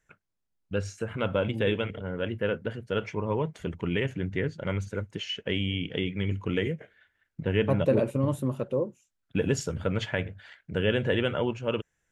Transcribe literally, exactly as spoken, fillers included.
بس احنا بقى لي تقريبا، انا بقى لي تلات داخل ثلاث شهور اهوت في الكليه في الامتياز، انا ما استلمتش اي اي جنيه من الكليه. ده غير ان حتى ال ألفين ونص ما خدتهمش؟ لا لسه ما خدناش حاجه. ده غير ان تقريبا اول شهر